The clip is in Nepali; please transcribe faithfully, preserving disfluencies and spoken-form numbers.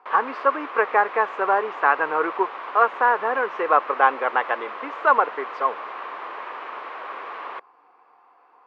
हामी सबै प्रकारका सवारी साधनहरूको असाधारण सेवा प्रदान गर्नका निम्ति समर्पित छौं।